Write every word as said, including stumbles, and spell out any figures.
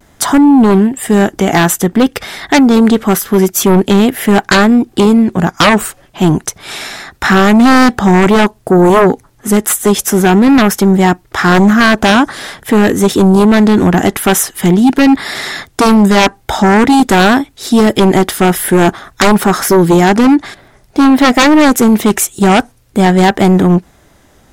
첫눈 für der erste Blick, an dem die Postposition e für an, in oder auf hängt. 반해버렸고요 setzt sich zusammen aus dem Verb 반하다 für sich in jemanden oder etwas verlieben, dem Verb 버리다 hier in etwa für einfach so werden, dem Vergangenheitsinfix j, der Verbendung